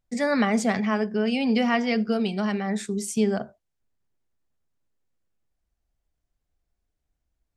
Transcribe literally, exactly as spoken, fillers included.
真的蛮喜欢他的歌，因为你对他这些歌名都还蛮熟悉的。